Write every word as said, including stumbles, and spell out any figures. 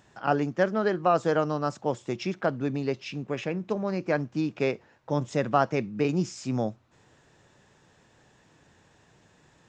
All'interno del vaso erano nascoste circa duemilacinquecento monete antiche conservate benissimo.